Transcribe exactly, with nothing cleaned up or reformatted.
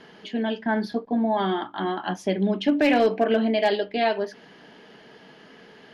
Yo no alcanzo como a, a hacer mucho, pero por lo general lo que hago es